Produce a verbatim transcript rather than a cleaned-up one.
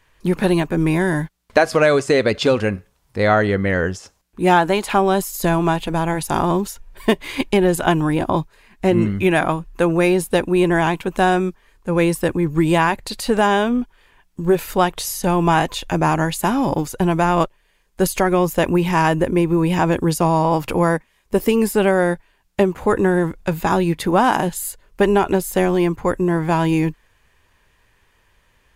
You're putting up a mirror. That's what I always say about children. They are your mirrors. Yeah, they tell us so much about ourselves. It is unreal. And, mm. you know, the ways that we interact with them, the ways that we react to them reflect so much about ourselves and about the struggles that we had that maybe we haven't resolved, or the things that are important or of value to us, but not necessarily important or valued